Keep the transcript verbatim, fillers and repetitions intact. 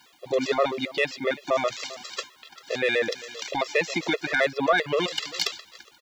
doze anos e quinhentos e cinquenta farmácia. Como a cento e cinquenta reais uma irmã.